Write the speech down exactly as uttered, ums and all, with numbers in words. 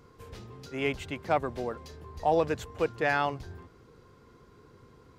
the H D cover board. All of it's put down